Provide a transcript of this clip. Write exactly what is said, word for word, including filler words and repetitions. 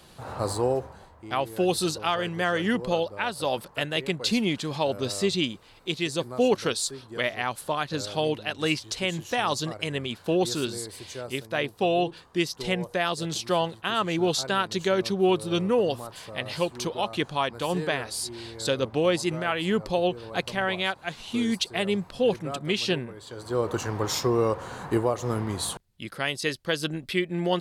Our forces are in Mariupol, Azov, and they continue to hold the city. It is a fortress where our fighters hold at least ten thousand enemy forces. If they fall, this ten thousand strong army will start to go towards the north and help to occupy Donbass. So the boys in Mariupol are carrying out a huge and important mission. Ukraine says President Putin wants